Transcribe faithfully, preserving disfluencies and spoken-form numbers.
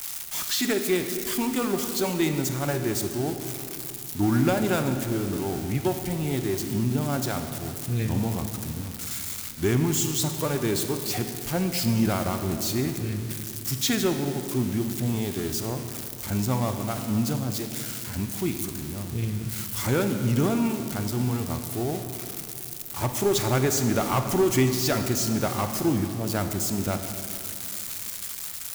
확실하게 판결로 확정되어 있는 사안에 대해서도 논란이라는 표현으로 위법행위에 대해서 인정하지 않고 네. 넘어갔거든요. 뇌물수수 사건에 대해서도 재판 중이라라고 했지 네. 구체적으로 그 위법행위에 대해서 반성하거나 인정하지 않고 있거든요. 네. 과연 이런 반성문을 갖고 앞으로 잘하겠습니다. 앞으로 죄짓지 않겠습니다. 앞으로 위법하지 않겠습니다.